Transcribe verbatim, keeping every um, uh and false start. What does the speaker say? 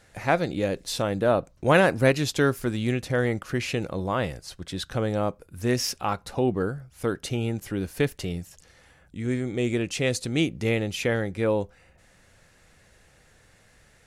haven't yet signed up, why not register for the Unitarian Christian Alliance, which is coming up this October thirteenth through the fifteenth. You even may get a chance to meet Dan and Sharon Gill.